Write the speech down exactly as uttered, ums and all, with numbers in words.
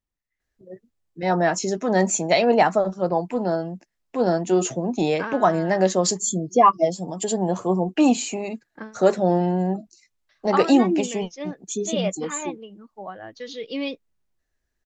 没有没有，其实不能请假，因为两份合同不能不能就是重叠，不管你那个时候是请假还是什么，就是你的合同必须合啊。同那个哦，那你义务必须们这提这也前结束。太灵活了，就是因为